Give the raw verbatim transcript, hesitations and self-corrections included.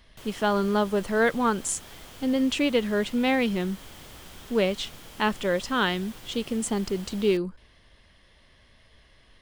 He fell in love with her at once, and entreated her to marry him, which, after a time, she consented to do.